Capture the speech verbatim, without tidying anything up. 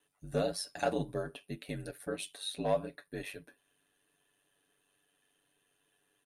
Thus Adalbert became the first Slavic bishop.